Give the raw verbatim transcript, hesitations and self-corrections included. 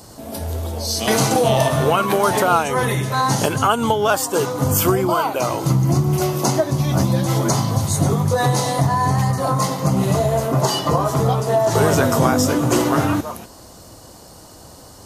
One more time. An unmolested three window. There's a classic Beamer.